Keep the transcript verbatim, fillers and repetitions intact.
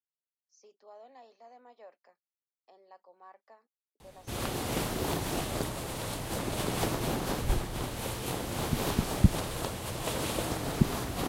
Situado en la isla de Mallorca, en la comarca de la Sierra.